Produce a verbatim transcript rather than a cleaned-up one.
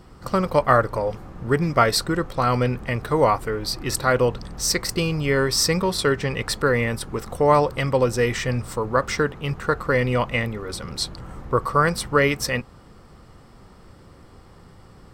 Clinical article, written by Scooter Plowman and co-authors, is titled sixteen-year Single-Surgeon Experience with Coil Embolization for Ruptured Intracranial Aneurysms, Recurrence Rates and